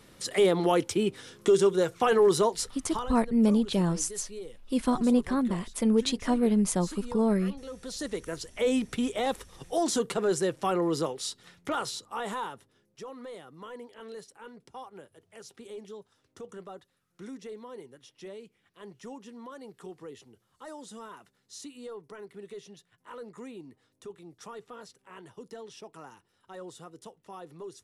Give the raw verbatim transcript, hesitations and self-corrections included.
A M Y T goes over their final results. He took part in many jousts. He fought many combats in which he covered himself with glory. Anglo Pacific, that's A P F, also covers their final results. Plus, I have John Mayer, mining analyst and partner at S P Angel, talking about Blue Jay Mining, that's J, and Georgian Mining Corporation. I also have C E O of Brand Communications, Alan Green, talking TriFast and Hotel Chocolat. I also have the top five most